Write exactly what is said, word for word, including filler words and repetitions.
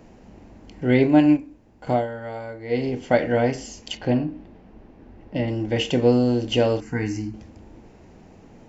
Ramen Karaage Fried Rice Chicken and Vegetable Jalfrezi